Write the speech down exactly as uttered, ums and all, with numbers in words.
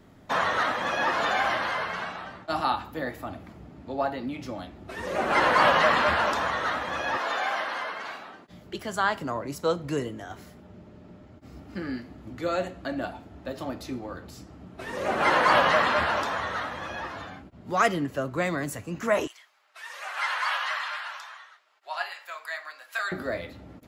Aha, very funny. Well, why didn't you join? Because I can already spell good enough. Hmm, good enough. That's only two words. Well, I didn't fail grammar in second grade. Well, I didn't fail grammar in the third grade.